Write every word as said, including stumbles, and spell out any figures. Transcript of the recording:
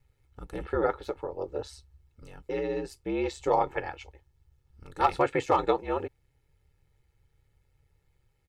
Okay. The prerequisite for all of this yeah. is be strong financially. Okay. Not so much be strong. Don't you know?